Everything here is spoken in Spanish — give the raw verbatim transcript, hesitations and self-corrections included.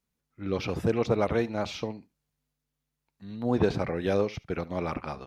Los ocelos de la reina son muy desarrollados pero no alargados.